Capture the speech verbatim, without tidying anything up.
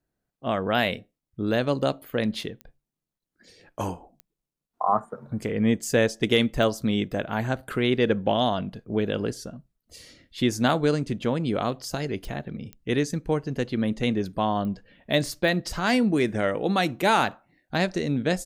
All right. Leveled up friendship. Oh. Awesome. Okay, and it says, the game tells me that I have created a bond with Alyssa. She is now willing to join you outside the academy. It is important that you maintain this bond and spend time with her. Oh my god! I have to invest